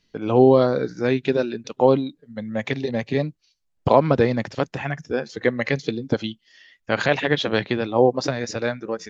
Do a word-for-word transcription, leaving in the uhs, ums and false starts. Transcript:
اللي هو زي كده الانتقال من مكان لمكان، تغمض عينك تفتح عينك تلاقي في كام مكان في اللي انت فيه. تخيل حاجه شبه كده، اللي هو مثلا يا سلام دلوقتي